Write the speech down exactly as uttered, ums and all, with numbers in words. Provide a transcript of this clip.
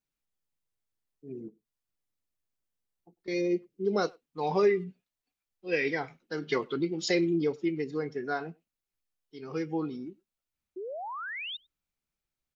Ừ. Ok, nhưng mà nó hơi hơi ấy nhỉ, tại vì kiểu Tuấn Đi cũng xem nhiều phim về du hành thời gian ấy thì nó hơi vô lý.